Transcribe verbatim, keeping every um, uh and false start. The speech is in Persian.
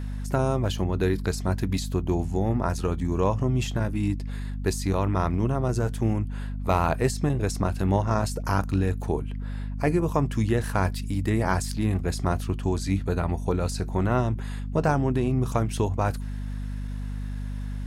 و شما دارید قسمت بیست و دوم از رادیو راه رو میشنوید. بسیار ممنونم ازتون و اسم این قسمت ما هست عقل کل. اگه بخوام توی یه خط ایده اصلی این قسمت رو توضیح بدم و خلاصه کنم، ما در مورد این میخوایم صحبت